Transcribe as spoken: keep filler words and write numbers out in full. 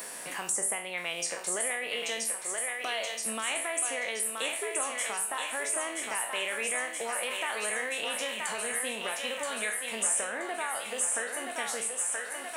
When it comes to sending your manuscript to literary agents, but my advice here is if you don't trust that person, that beta reader, or if that literary agent doesn't seem reputable and you're concerned about this person potentially